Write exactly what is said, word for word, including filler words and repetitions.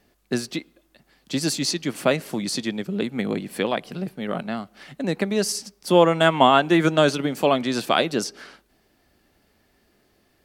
Is G- Jesus, you said you're faithful. You said you'd never leave me. Well, you feel like you left me right now. And there can be a thought in our mind, even those that have been following Jesus for ages,